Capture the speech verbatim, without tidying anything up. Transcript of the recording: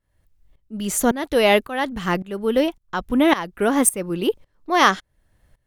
বিছনা তৈয়াৰ কৰাত ভাগ ল'বলৈ আপোনাৰ আগ্ৰহ আছে বুলি মই আশা